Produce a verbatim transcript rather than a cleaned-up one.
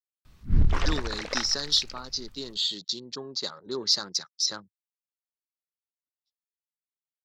入围第三十八届电视金钟奖六项奖项。